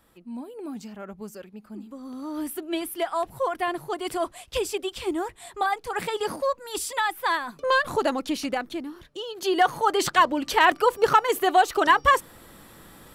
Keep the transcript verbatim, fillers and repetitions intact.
ما این ماجرا رو بزرگ میکنیم. باز مثل آب خوردن خودتو کشیدی کنار. من تو رو خیلی خوب میشناسم. من خودمو کشیدم کنار. این جیلا خودش قبول کرد، گفت میخوام ازدواج کنم. پس